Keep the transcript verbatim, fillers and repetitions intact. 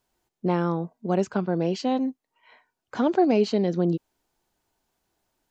Now, what is confirmation? Confirmation is when you